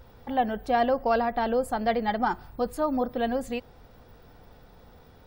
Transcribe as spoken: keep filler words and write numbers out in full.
నృత్యాలు కోలాటాలు సందడి నడుమ ఉత్సవమూర్తులను శ్రీ